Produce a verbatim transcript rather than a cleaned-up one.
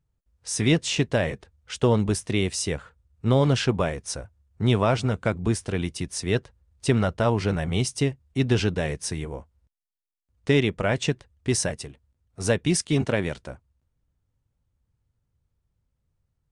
Свет считает, что он быстрее всех, но он ошибается. Неважно, как быстро летит свет, темнота уже на месте и дожидается его. Терри Пратчетт, писатель. Записки интроверта.